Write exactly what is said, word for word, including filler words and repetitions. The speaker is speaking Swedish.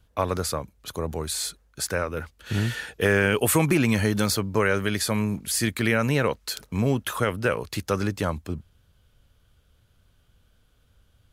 alla dessa Skaraborgs städer. Mm. Eh, och från Billingehöjden så började vi liksom cirkulera neråt mot Skövde och tittade lite grann på